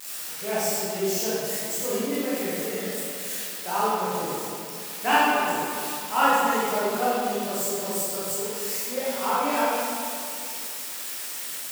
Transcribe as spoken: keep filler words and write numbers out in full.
اس کو ہندی میں کہتے ہیں تال پتھر آج نہیں کل کل نہیں پرسوں پرسوں یہ آگے